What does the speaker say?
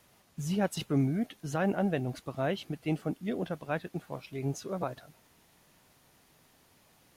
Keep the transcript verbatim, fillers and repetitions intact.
Sie hat sich bemüht, seinen Anwendungsbereich mit den von ihr unterbreiteten Vorschlägen zu erweitern.